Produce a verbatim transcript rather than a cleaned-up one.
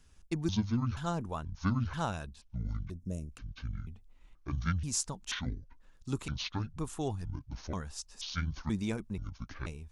It was a very hard one, very hard, the man continued. And then he stopped short, looking straight before him at the forest seen through the opening of the cave.